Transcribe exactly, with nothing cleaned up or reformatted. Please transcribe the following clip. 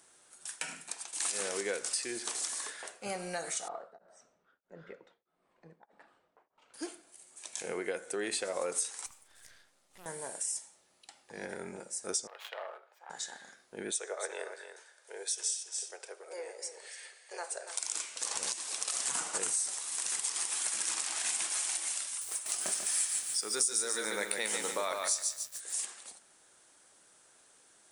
Yeah, we got two. And another shallot that's been peeled in the bag. Yeah, we got three shallots. And this. And this one a shallot. A shallot. Maybe it's like an onion. onion. Maybe it's just a different type of onion. Yeah, it is. And that's it. Nice. So this is everything that came in the box.